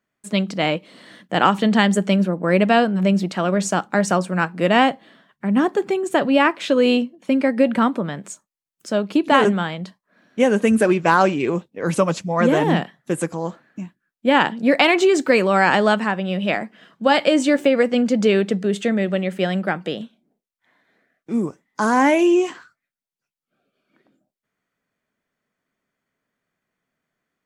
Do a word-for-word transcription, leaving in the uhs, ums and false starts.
listening today that oftentimes the things we're worried about and the things we tell ourselves we're not good at are not the things that we actually think are good compliments. So keep that yeah, in mind. Yeah, the things that we value are so much more yeah. than physical. Yeah. Yeah. Your energy is great, Laura. I love having you here. What is your favorite thing to do to boost your mood when you're feeling grumpy? Ooh, I...